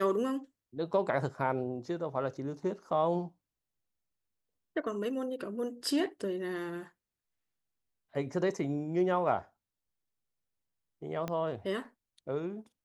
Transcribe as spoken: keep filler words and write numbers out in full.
đúng không? Nếu có cả thực hành chứ đâu phải là chỉ lý thuyết không. Chứ còn mấy môn như cả môn triết rồi là Thì cái đấy thì như nhau cả. Như nhau thôi. Thế á? Ừ.